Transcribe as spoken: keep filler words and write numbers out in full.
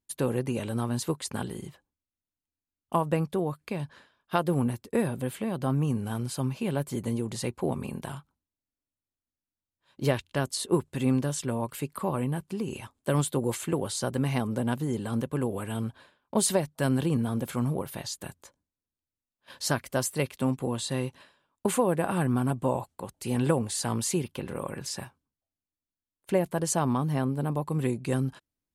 större delen av ens vuxna liv. Av Bengt-Åke hade hon ett överflöd av minnen som hela tiden gjorde sig påminda. Hjärtats upprymda slag fick Karin att le där hon stod och flåsade med händerna vilande på låren och svetten rinnande från hårfästet. Sakta sträckte hon på sig och förde armarna bakåt i en långsam cirkelrörelse. Flätade samman händerna bakom ryggen